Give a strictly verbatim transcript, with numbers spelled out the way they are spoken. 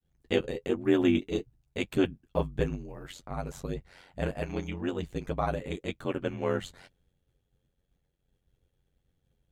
It it really it it could have been worse, honestly. And and when you really think about it, it, it could have been worse.